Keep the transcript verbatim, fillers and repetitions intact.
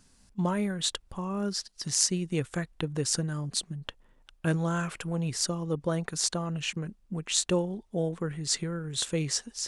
Myers paused to see the effect of this announcement, and laughed when he saw the blank astonishment which stole over his hearers' faces.